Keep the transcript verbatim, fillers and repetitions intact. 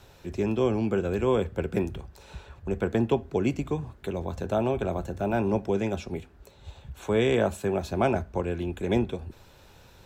convirtiendo en un verdadero esperpento, un esperpento político que los bastetanos y que las bastetanas no pueden asumir. Fue hace unas semanas por el incremento